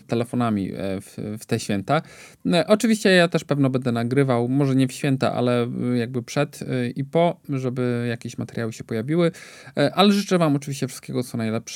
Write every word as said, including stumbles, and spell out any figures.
telefonami w, w te święta. Oczywiście ja też pewno będę nagrywał, może nie w święta, ale jakby przed i po, żeby jakieś materiały się pojawiły, ale życzę wam oczywiście wszystkiego co najlepsze